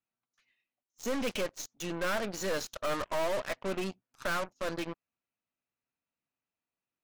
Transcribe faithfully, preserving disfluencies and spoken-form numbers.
Syndicates do not exist on all equity crowdfunding